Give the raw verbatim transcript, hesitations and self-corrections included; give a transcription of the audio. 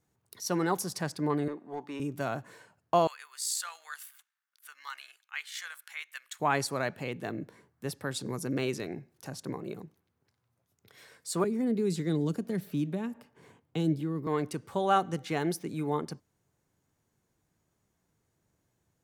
Someone else's testimony will be the, oh, it was so worth the money. I should have paid them twice what I paid them. This person was amazing testimonial. So what you're going to do is you're going to look at their feedback and you're going to pull out the gems that you want to